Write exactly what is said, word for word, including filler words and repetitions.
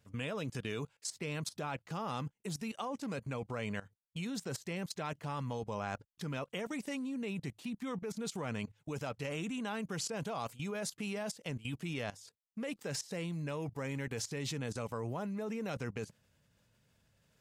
mailing to do, Stamps dot com is the ultimate no-brainer. Use the Stamps dot com mobile app to mail everything you need to keep your business running with up to eighty-nine percent off U S P S and U P S. Make the same no-brainer decision as over one million other businesses.